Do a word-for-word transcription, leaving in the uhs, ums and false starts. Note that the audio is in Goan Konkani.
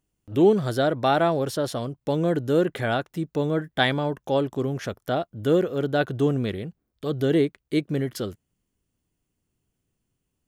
दोन हजार बारा वर्सासावन पंगड दर खेळाक ती पंगड टायमआवट कॉल करूंक शकता दर अर्दाक दोन मेरेन, तो दरेक, एक मिनीट चलता.